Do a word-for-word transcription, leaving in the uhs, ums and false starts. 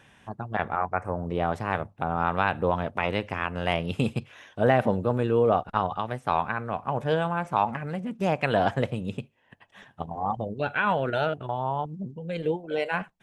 ถ้าต้องแบบเอากระทงเดียวใช่แบบประมาณว่าดวงไปด้วยกันอะไรอย่างงี้ตอนแรกผมก็ไม่รู้หรอกเอาเอาไปสองอันหรอกเอ้าเธอเอามาสองอันแล้วจะแยกกันเหรออะไรอย่างงี้อ๋อผมก็เอ้าเหรออ๋อผมก็ไม่รู้เลยนะ